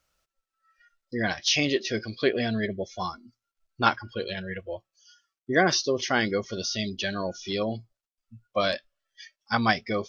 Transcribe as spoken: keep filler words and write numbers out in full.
You're going to change it to a completely unreadable font. Not completely unreadable. You're going to still try and go for the same general feel, but I might go